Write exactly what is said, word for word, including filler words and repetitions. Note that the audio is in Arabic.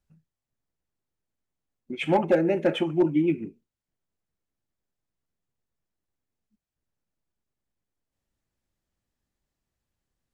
مش ممتع ان انت تشوف برج ايفل.